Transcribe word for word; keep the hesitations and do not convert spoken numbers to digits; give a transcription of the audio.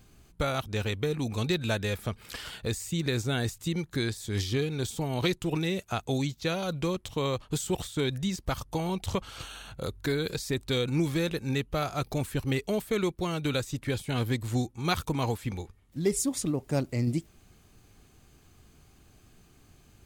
par des rebelles ougandais de l'A D F. Si les uns estiment que ces jeunes sont retournés à Oicha, d'autres sources disent par contre que cette nouvelle n'est pas à confirmer. On fait le point de la situation avec vous, Marc Marofimo. Les sources locales indiquent